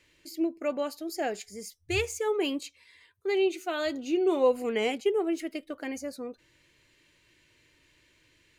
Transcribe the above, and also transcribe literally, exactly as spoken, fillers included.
pro Boston Celtics, especialmente quando a gente fala de novo, né? De novo a gente vai ter que tocar nesse assunto.